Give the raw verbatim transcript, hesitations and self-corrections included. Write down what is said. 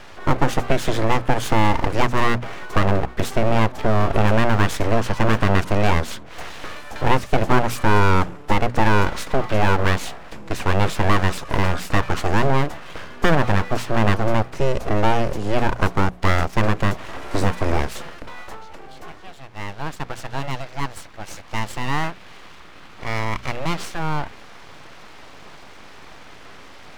όπως επίσης λέκτορ σε διάφορα πανεπιστήμια του Ηνωμένου Βασιλείου σε θέματα ναυτιλίας. Βρέθηκε λοιπόν στα περίπτερα στούντια μας της Φωνής Ελλάδας ε, στα Ποσειδόνια. Πάμε να τον ακούσουμε να δούμε τι λέει γύρω από τα θέματα της ναυτιλίας. Συνεχίζεται εδώ στα Ποσειδόνια δύο χιλιάδες είκοσι τέσσερα ε, εν μέσω